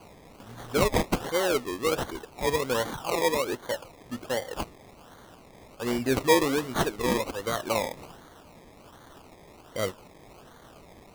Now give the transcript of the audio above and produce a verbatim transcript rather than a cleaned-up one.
Don't deserve arrested. I don't know how about the car, because, I mean, this motor wasn't sitting around for that long. Like,